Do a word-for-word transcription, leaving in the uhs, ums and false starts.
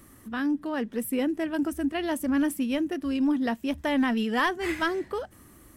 banco, al presidente del Banco Central. La semana siguiente tuvimos la fiesta de Navidad del banco